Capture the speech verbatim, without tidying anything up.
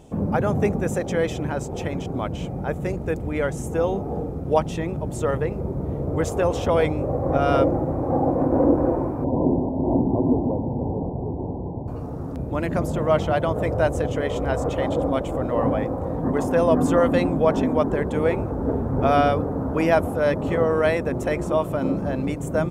I don't think the situation has changed much. I think that we are still watching, observing. We're still showing uh, when it comes to Russia, I don't think that situation has changed much for Norway. We're still observing, watching what they're doing. Uh, we have uh, Q R A that takes off and, and meets them.